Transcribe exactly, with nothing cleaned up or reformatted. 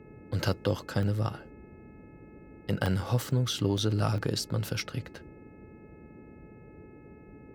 und hat doch keine Wahl. In eine hoffnungslose Lage ist man verstrickt.